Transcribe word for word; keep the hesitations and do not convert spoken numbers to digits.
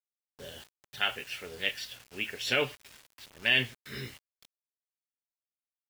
the topics for the next week or so. Amen.